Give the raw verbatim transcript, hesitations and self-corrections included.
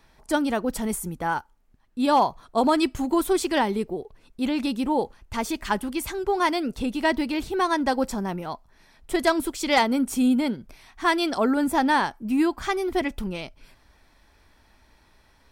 정이라고 전했습니다. 이어 어머니 부고 소식을 알리고 이를 계기로 다시 가족이 상봉하는 계기가 되길 희망한다고 전하며 최정숙 씨를 아는 지인은 한인 언론사나 뉴욕 한인회를 통해